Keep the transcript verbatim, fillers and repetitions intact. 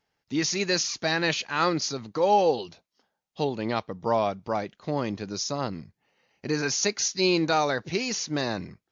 Do ye see this Spanish ounce of gold?" holding up a broad bright coin to the sun. "It is a sixteen dollar piece, men.